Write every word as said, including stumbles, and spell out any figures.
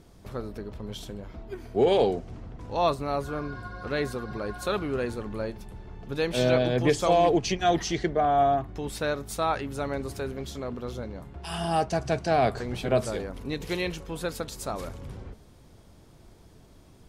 Wchodzę do tego pomieszczenia. Wow! O, znalazłem Razor Blade. Co robił Razor Blade? Wydaje mi się, że upuszczał... Wiesz co, ucinał ci chyba... pół serca i w zamian dostaje zwiększone obrażenia. A, tak, tak, tak. Tak mi się wydaje. Nie, tylko nie wiem, czy pół serca, czy całe.